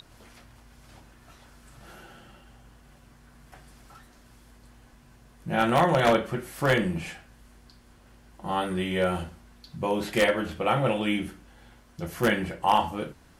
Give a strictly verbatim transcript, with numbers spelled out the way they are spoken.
Now normally I would put fringe on the uh, bow scabbards, but I'm going to leave the fringe off of it